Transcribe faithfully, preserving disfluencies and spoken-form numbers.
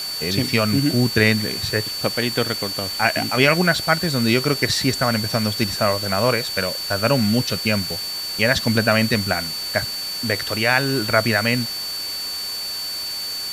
edición sí. cutre. Se, papelitos recortados. A, había algunas partes donde yo creo que sí estaban empezando a utilizar ordenadores, pero tardaron mucho tiempo. Y ahora es completamente en plan vectorial, rápidamente.